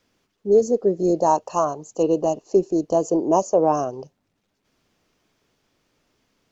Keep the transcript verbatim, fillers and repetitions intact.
Music Review dot com stated that Fifi doesn't mess around.